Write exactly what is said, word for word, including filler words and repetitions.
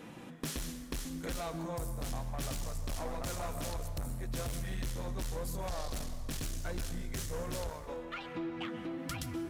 Que la costa, ama la costa, agua de la costa, que chambito, que pozo, ay, sigue dolor.